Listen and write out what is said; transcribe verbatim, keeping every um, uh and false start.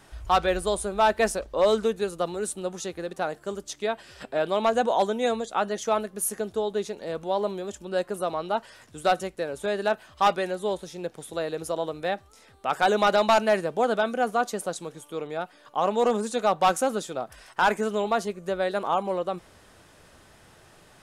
Haberiniz olsun. Ve arkadaşlar öldürdüğünüz adamın üstünde bu şekilde bir tane kılıç çıkıyor. Ee, normalde bu alınıyormuş ancak şu anlık bir sıkıntı olduğu için e, bu alınmıyormuş. Bunu da yakın zamanda düzelteceklerini söylediler. Haberiniz olsun. Şimdi pusulayı elimize alalım ve bakalım adamlar nerede. Bu arada ben biraz daha chest açmak istiyorum ya. Armorumuz hiç yok abi. Baksanıza şuna. Herkese normal şekilde verilen armorlardan